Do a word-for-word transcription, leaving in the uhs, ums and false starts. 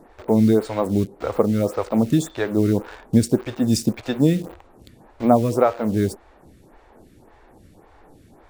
по эн дэ эс у нас будет формироваться автоматически, я говорил, вместо пятидесяти пяти дней на возврат эн дэ эс